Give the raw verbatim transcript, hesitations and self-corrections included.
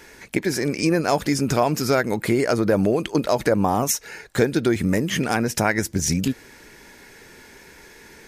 Gibt es in Ihnen auch diesen Traum zu sagen, okay, also der Mond und auch der Mars könnte durch Menschen eines Tages besiedelt?